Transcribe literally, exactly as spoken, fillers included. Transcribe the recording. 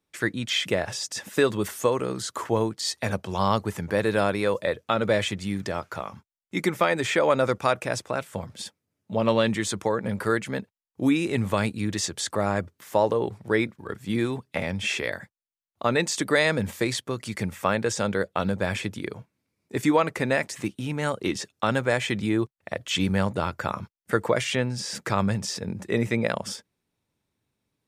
for each guest, filled with photos, quotes, and a blog with embedded audio at unabashed you dot com. You can find the show on other podcast platforms. Want to lend your support and encouragement? We invite you to subscribe, follow, rate, review, and share. On Instagram and Facebook, you can find us under Unabashed You. If you want to connect, the email is unabashedyou at gmail dot com for questions, comments, and anything else.